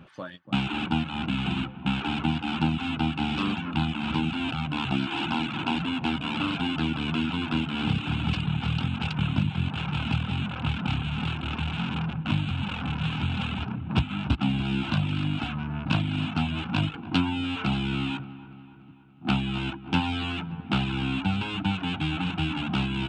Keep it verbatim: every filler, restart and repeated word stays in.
play.